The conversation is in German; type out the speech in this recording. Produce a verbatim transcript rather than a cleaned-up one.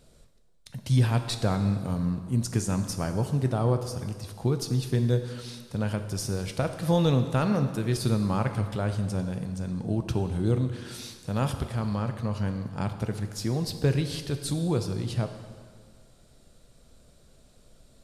Die hat dann ähm, insgesamt zwei Wochen gedauert, das ist relativ kurz, wie ich finde. Danach hat das äh, stattgefunden und dann, und da wirst du dann Marc auch gleich in, seine, in seinem O-Ton hören, danach bekam Marc noch eine Art Reflexionsbericht dazu. Also ich habe